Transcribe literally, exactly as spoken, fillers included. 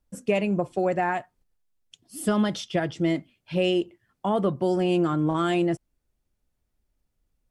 getting before that so much judgment, hate, all the bullying online,